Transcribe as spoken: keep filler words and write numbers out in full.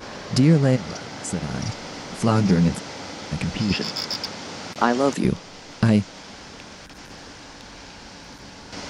"Dear Layla," said I, floundering in my confusion. "I love you. I...